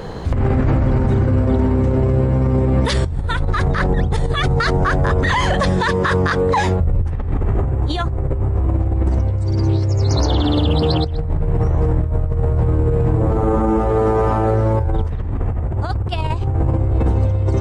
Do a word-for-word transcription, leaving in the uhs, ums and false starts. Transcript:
よっ。